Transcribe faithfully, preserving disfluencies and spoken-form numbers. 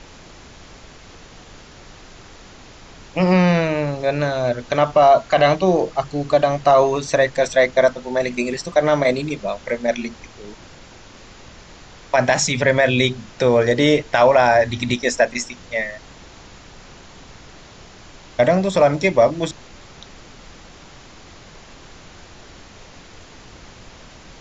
Mm, bener. Kenapa kadang tuh aku kadang tahu striker-striker atau pemain Liga Inggris tuh karena main ini bang, Premier League gitu. Fantasi Premier League tuh. Jadi tau lah dikit-dikit statistiknya. Kadang tuh Solanke bagus.